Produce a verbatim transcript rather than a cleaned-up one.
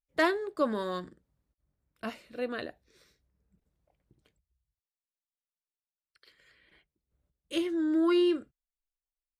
tan como... Ay, re mala. Es muy...